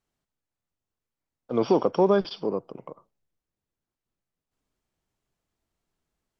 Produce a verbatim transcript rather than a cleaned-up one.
あの、そうか、東大志望だったのか。